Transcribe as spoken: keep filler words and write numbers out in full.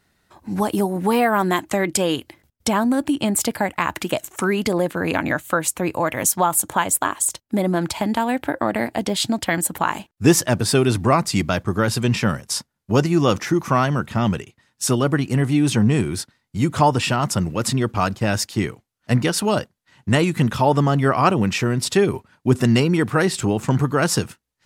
what you'll wear on that third date. Download the Instacart app to get free delivery on your first three orders while supplies last. Minimum ten dollars per order. Additional terms apply. This episode is brought to you by Progressive Insurance. Whether you love true crime or comedy, celebrity interviews or news, you call the shots on what's in your podcast queue. And guess what? Now you can call them on your auto insurance too with the Name Your Price tool from Progressive.